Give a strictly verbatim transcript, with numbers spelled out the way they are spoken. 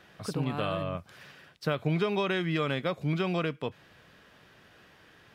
맞습니다. 그동안. 자, 공정거래위원회가 공정거래법